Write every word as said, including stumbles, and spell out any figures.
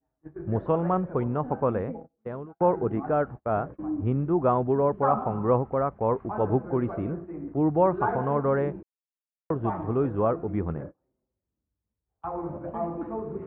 মুছলমান সৈন্যসকলে তেওঁলোকৰ অধিকাৰ থকা হিন্দু গাঁওবোৰৰ পৰা সংগ্ৰহ কৰা কৰ উপভোগ কৰিছিল পূৰ্বৰ শাসনৰ দৰে যুদ্ধলৈ যোৱাৰ অবিহনে।